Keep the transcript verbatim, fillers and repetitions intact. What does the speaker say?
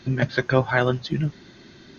Mexico Highland Tuna.